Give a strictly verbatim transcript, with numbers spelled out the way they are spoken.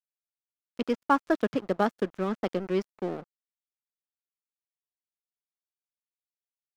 It is faster to take the bus to Jurong Secondary School.